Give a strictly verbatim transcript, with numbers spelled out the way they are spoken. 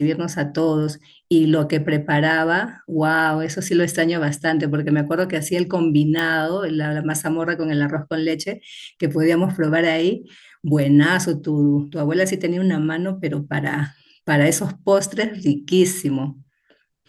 recibirnos a todos y lo que preparaba, wow, eso sí lo extraño bastante porque me acuerdo que hacía el combinado, la, la mazamorra con el arroz con leche que podíamos probar ahí. Buenazo, tu, tu abuela sí tenía una mano, pero para, para esos postres riquísimo.